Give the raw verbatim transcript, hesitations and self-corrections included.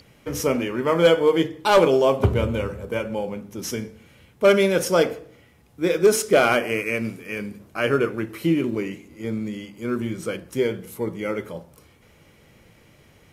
Sunday. Remember that movie? I would have loved to have been there at that moment to sing. But I mean, it's like this guy, and and I heard it repeatedly in the interviews I did for the article.